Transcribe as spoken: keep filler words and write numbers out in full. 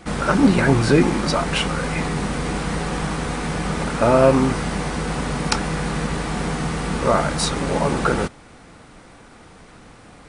and Yang Zooms actually. Um, right, so what I'm going to